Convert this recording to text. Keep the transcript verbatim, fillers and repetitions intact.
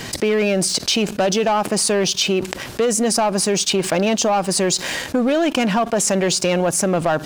experienced chief budget officers, chief business officers, chief financial officers, who really can help us understand what some of our